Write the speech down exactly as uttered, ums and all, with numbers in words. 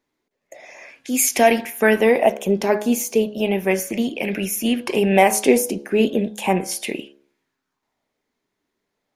He studied further at Kentucky State University and received a master's degree in chemistry.